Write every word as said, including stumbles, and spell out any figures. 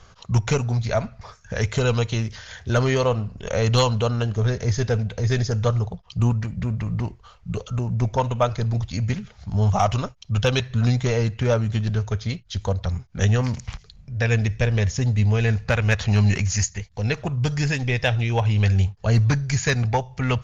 du kër gum ci am ay këram ak la mu yoroon ay doom doon nañ ko ay sëtam ay seeni sët doon ko du du du du du du compte bancaire bu ko ci ibbil moom faatu na du tamit luñ koy ay tuyaab yu ko def ko ci ci compte am mais ñoom da leen di permettre sëñ bi mooy leen permettre ñoom ñu exister kon nekkut bëgg sëñ bee tax ñuy wax yi mel nii waaye bëgg seen bopp la